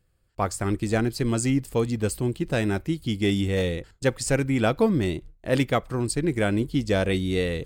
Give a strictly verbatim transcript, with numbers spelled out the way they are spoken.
पाकिस्तान की जानिब से मजीद फौजी दस्तों की तैनाती की गई है, जबकि सरहदी इलाकों में हेलीकॉप्टरों से निगरानी की जा रही है।